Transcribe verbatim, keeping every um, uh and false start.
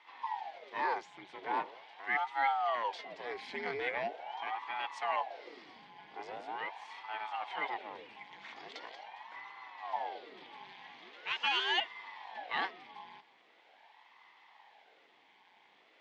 Erstens sogar mit der Fingernägel eine Verletzung. Das ist jetzt eines Erfüllten gefoltert. Michael? Ja?